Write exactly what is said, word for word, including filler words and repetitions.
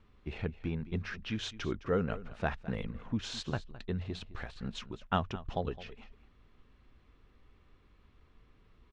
He had been introduced to a grown-up of that name who slept in his presence without apology.